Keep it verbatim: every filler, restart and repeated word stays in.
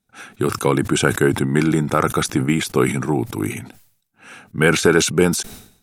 jotka oli pysäköity millin tarkasti viistoihin ruutuihin. Mercedes-Benz